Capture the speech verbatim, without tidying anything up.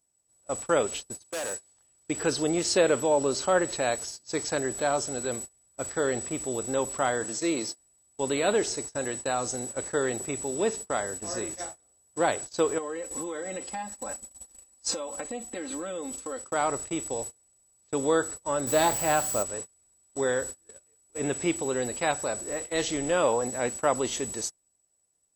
approach that's better. Because when you said of all those heart attacks, six hundred thousand of them occur in people with no prior disease, well, the other six hundred thousand occur in people with prior disease. Right, so or who are in a cath lab. So I think there's room for a crowd of people to work on that half of it, where in the people that are in the cath lab. As you know, and I probably should just